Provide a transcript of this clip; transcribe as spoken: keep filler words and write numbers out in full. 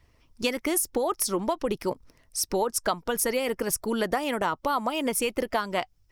எனக்கு ஸ்போர்ட்ஸ் ரொம்ப பிடிக்கும். ஸ்போர்ட்ஸ் கம்பல்சரியா இருக்கிற ஸ்கூல்ல தான் என்னோட அப்பா அம்மா என்ன சேர்த்திருக்காங்க.